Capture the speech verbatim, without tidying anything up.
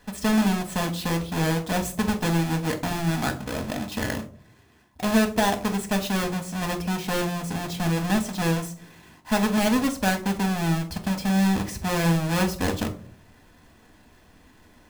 It's done the insight shared here, just the beginning of your own remarkable adventure. I hope that the discussions, meditations, and chanted messages have ignited a spark within you to continue exploring your spiritual